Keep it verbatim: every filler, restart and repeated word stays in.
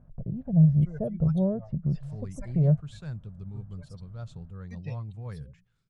But even as he said the words, he grew sick with fear. percent of the movements of a vessel during a long voyage